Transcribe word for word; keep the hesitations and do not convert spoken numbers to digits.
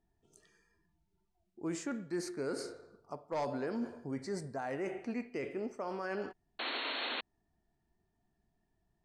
We should discuss a problem which is directly taken from an